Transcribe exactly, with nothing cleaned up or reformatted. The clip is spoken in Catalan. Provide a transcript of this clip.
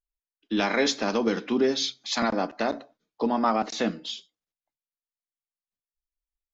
La resta d'obertures s'han adaptat com a magatzems.